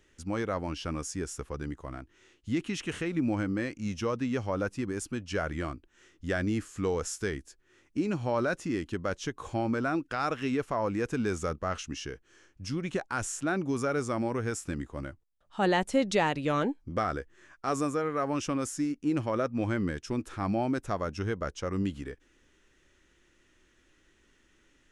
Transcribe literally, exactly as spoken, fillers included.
مای روانشناسی استفاده میکنن. یکیش که خیلی مهمه ایجاد یه حالتی به اسم جریان، یعنی فلو استیت. این حالتیه که بچه کاملا غرق یه فعالیت لذت بخش میشه، جوری که اصلاً گذر زمان رو حس نمیکنه. حالت جریان؟ بله. از نظر روانشناسی این حالت مهمه چون تمام توجه بچه رو میگیره.